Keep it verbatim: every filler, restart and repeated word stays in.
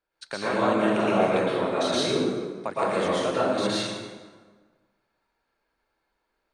És que no emet el retroagressiu perquè resulta adhesiu.